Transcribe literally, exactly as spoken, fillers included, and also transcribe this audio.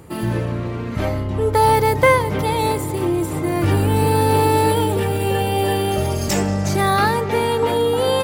दर्द कैसी सही चांदनी